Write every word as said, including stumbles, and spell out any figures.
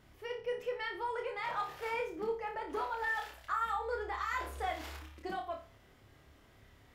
Verder kunt je mij volgen hè, op Facebook en bij Dommeland. Ah, onder de AdSense knoppen.